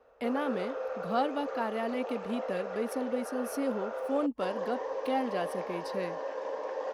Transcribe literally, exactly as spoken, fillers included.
एनामे घर वा कार्यालय के भीतर बैसल बैसल सेहो फोन पर गप कयल जा सकैत छै।